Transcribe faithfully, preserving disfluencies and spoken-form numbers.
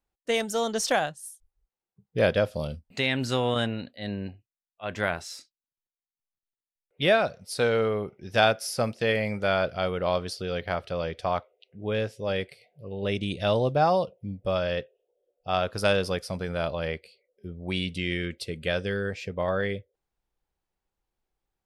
damsel in distress. Yeah, definitely. Damsel in in a dress. Yeah, so that's something that I would obviously like have to like talk with like Lady L about, but uh because that is like something that like we do together, Shibari.